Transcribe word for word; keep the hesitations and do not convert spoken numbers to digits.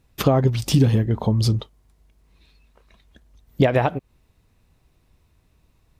Frage, wie die dahergekommen sind. Ja, wir hatten